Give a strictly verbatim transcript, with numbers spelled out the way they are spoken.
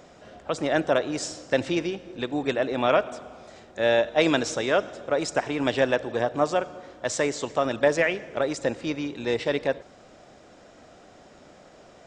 حسني أنت رئيس تنفيذي لجوجل الإمارات، أيمن الصياد رئيس تحرير مجلة وجهات نظر، السيد سلطان البازعي رئيس تنفيذي لشركة